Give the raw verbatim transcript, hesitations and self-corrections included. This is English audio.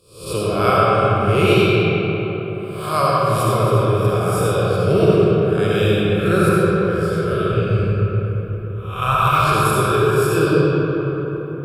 So I mean, how responsible is ourselves only? I mean, because